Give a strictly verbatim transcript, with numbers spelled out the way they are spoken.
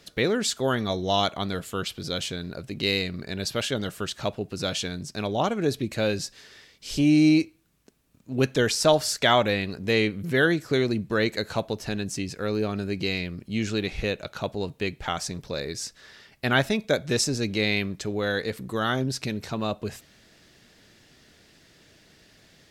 Baylor's scoring a lot on their first possession of the game, and especially on their first couple possessions. And a lot of it is because he, with their self-scouting, they very clearly break a couple tendencies early on in the game, usually to hit a couple of big passing plays. And I think that this is a game to where if Grimes can come up with